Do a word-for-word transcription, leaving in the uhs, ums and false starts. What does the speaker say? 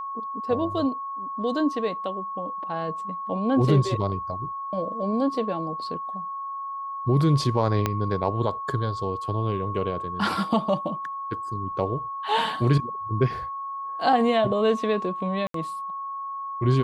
어, 대부분 모든 집에 있다고 보- 봐야지. 없는 모든 집이, 집안에 있다고? 어, 없는 집이 아마 없을 거야. 모든 집안에 있는데 나보다 크면서 전원을 연결해야 되는 제품이 있다고? 우리 집에 없는데? 아니야, 너네 집에도 분명히 있어. 우리